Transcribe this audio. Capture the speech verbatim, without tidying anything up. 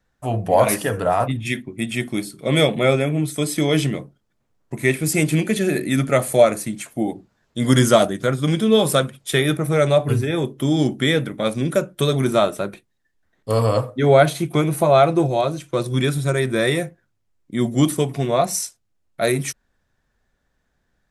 O box Mas, quebrado. ridículo, ridículo isso. Ô, meu, mas eu lembro como se fosse hoje, meu. Porque, tipo assim, a gente nunca tinha ido pra fora, assim, tipo, em gurizada. Então era tudo muito novo, sabe? Tinha ido pra Florianópolis eu, tu, o Pedro, mas nunca toda gurizada, sabe? Aham. E eu acho que quando falaram do Rosa, tipo, as gurias trouxeram a ideia e o Guto falou com nós, aí a gente